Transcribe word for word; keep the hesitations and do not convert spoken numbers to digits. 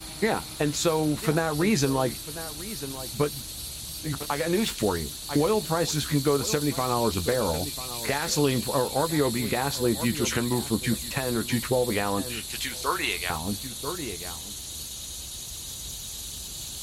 Yeah, and so for that reason, like, but I got news for you. Oil prices can go to seventy-five dollars a barrel. Gasoline, or R V O B gasoline futures can move from two ten or two twelve a gallon to two thirty a gallon.